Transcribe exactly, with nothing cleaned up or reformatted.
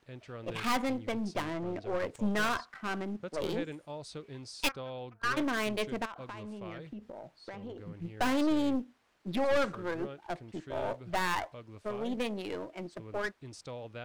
enter on it this. It hasn't been done, or it's not commonplace. Let's go ahead and also install. In my mind, it's about finding your people, so right? We'll finding your group of people that believe in you and support. So install that.